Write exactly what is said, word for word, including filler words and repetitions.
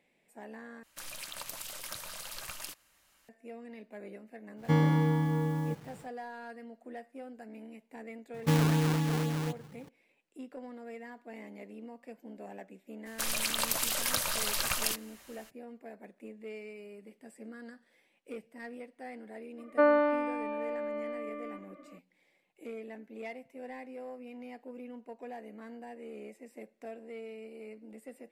Sala en el pabellón Fernanda. Esta sala de musculación también está dentro del deporte y como novedad pues añadimos que junto a la piscina de musculación pues a partir de, de esta semana está abierta en horario ininterrumpido de nueve de la mañana a diez de la noche. El ampliar este horario viene a cubrir un poco la demanda de ese sector de, de ese sector